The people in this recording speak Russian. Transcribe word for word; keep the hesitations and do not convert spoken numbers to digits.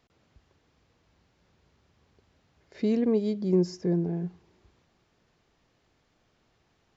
фильм единственная